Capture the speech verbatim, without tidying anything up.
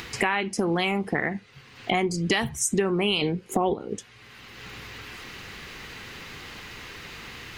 Guide to Lancre, and Death's Domain followed.